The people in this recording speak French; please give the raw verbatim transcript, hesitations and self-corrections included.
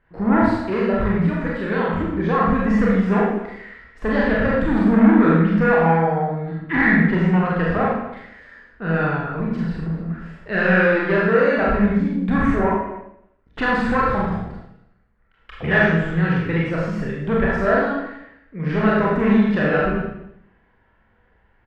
course, et l'après-midi, en fait, il y avait un truc déjà un peu déstabilisant. C'est-à-dire qu'après tout ce volume, huit heures en quasiment vingt-quatre heures, euh, oui, tiens, c'est beaucoup. Euh, il y avait l'après-midi deux fois, quinze fois trente trente. Et là, je me souviens, j'ai fait l'exercice avec deux personnes. Jonathan Terry qui avait